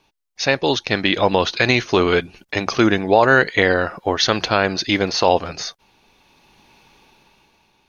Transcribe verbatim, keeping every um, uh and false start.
Samples can be almost any fluid, including water, air, or sometimes even solvents.